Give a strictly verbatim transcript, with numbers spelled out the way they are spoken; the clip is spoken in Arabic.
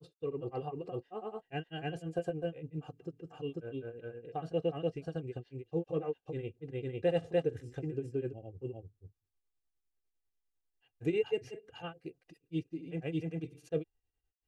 على الارض اه يعني يعني مثلا مثلا انت حطيت حطيت مثلا عملت مثلا ب خمسين جنيه هو هو جنيه جنيه تاخد تاخد خمسين دولار دي يعني يمكن تساوي